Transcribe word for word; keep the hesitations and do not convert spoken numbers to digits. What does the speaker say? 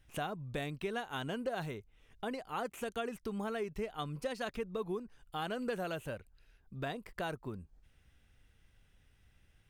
चा बँकेला आनंद आहे आणि आज सकाळीच तुम्हाला इथे आमच्या शाखेत बघून आनंद झाला, सर. बँक कारकून